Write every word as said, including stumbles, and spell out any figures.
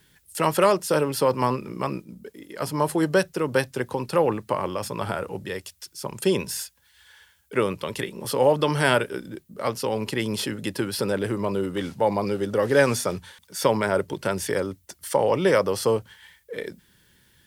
framförallt så är det väl så att man, man, alltså man får ju bättre och bättre kontroll på alla sådana här objekt som finns runt omkring. Och så av de här, alltså omkring tjugo tusen eller hur man nu vill, vad man nu vill dra gränsen, som är potentiellt farliga då, så